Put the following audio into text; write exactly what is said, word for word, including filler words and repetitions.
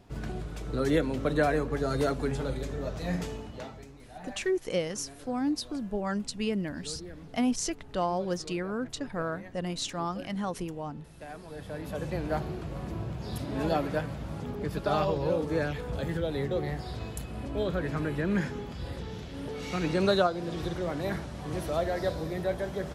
लो जी हम ऊपर जा रहे हैं, ऊपर जाके आपको इंशाल्लाह विजिट करवाते हैं। The truth is, Florence was born to be a nurse, and a sick doll was dearer to her than a strong and healthy one.